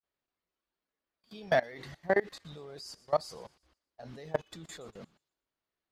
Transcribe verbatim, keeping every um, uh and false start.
He married Harriet Louise Russell, and they had two children.